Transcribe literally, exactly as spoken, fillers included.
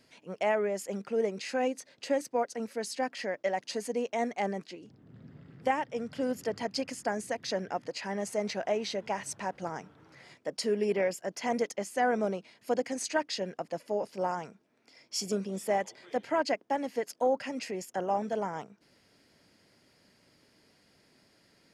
in areas including trade, transport infrastructure, electricity, and energy. That includes the Tajikistan section of the China-Central Asia gas pipeline. The two leaders attended a ceremony for the construction of the fourth line. Xi Jinping said the project benefits all countries along the line.